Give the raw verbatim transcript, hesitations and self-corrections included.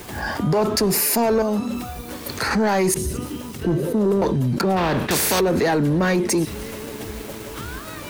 but to follow Christ, to follow God, to follow the Almighty